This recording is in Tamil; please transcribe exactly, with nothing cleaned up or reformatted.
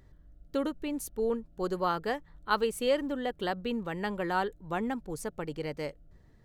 துடுப்பின் ஸ்பூன் பொதுவாக அவை சேர்ந்துள்ள கிளப்பின் வண்ணங்களால் வண்ணம் பூசப்படுகிறது.